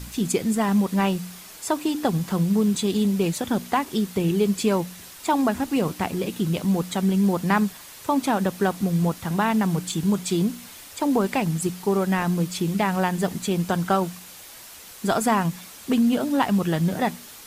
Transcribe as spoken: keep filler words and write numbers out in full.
chỉ diễn ra một ngày sau khi Tổng thống Moon Jae-in đề xuất hợp tác y tế liên triều. Trong bài phát biểu tại lễ kỷ niệm một trăm lẻ một năm phong trào độc lập mùng một tháng ba năm một nghìn chín trăm mười chín, trong bối cảnh dịch Corona mười chín đang lan rộng trên toàn cầu. Rõ ràng, Bình Nhưỡng lại một lần nữa đặt